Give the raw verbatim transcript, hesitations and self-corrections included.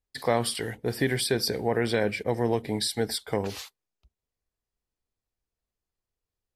Gloucester, the theatre sits at water's edge overlooking Smith's Cove.